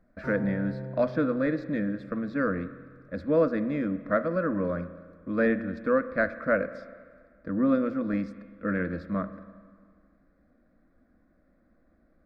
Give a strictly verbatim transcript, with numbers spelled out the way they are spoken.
Shred News also the latest news from Missouri, as well as a new private letter ruling related to historic tax credits. The ruling was released earlier this month.